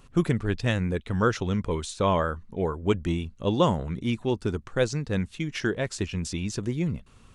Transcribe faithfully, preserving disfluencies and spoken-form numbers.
Who can pretend that commercial imposts are, or would be, alone equal to the present and future exigencies of the Union?